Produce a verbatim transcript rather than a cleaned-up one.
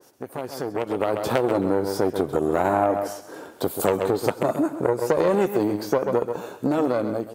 If I say, what did I tell them? They'll say to relax, to focus on. They'll say anything except that, no, they're making